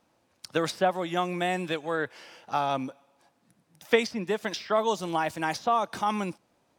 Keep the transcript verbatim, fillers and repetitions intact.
There were several young men that were um, facing different struggles in life, and I saw a common